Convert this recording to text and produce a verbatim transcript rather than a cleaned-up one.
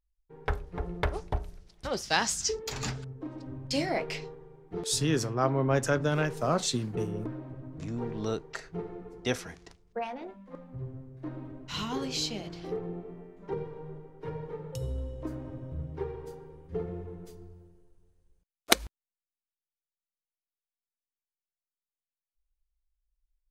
Oh, that was fast. Derek. She is a lot more my type than I thought she'd be. You look different. Brandon? Holy shit.